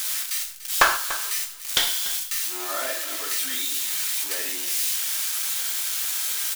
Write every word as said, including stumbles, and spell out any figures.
All right, number three, ready.